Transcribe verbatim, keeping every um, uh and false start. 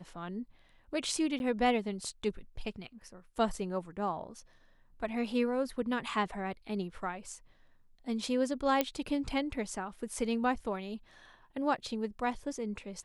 the fun, which suited her better than stupid picnics or fussing over dolls. But her heroes would not have her at any price, and she was obliged to content herself with sitting by Thorny and watching with breathless interest